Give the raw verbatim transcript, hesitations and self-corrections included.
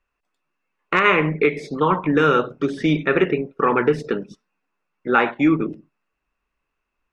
And it's not love to see everything from a distance, like you do.